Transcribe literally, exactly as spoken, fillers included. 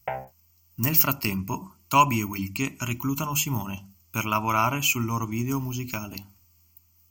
Nel frattempo, Toby e Wilke reclutano Simone, per lavorare sul loro video musicale.